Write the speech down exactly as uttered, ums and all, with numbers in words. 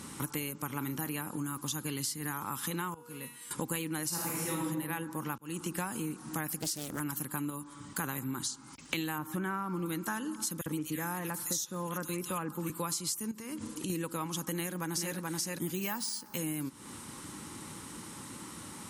parte parlamentaria, una cosa que les era ajena o que, le, o que hay una desafección general por la política y parece que se van acercando cada vez más. En la zona monumental se permitirá el acceso gratuito al público asistente y lo que vamos a tener van a ser, van a ser guías eh,